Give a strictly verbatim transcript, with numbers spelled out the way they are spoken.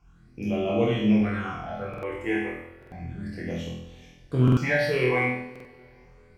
la labor y no van a renovar tierra, en este caso. Como decía, eso van